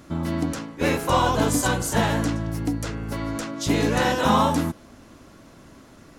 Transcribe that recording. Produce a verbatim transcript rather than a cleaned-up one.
Before the sunset, children of